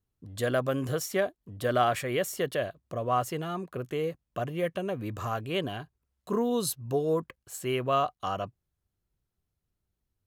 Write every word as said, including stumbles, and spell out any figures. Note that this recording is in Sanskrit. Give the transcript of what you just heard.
जलबन्धस्य जलाशयस्य च प्रवासिनां कृते पर्यटनविभागेन क्रूज़् बोट् सेवा आरब्धा।